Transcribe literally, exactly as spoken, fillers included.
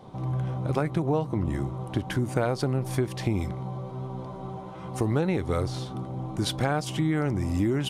I'd like to welcome you to two thousand fifteen. For many of us, this past year and the years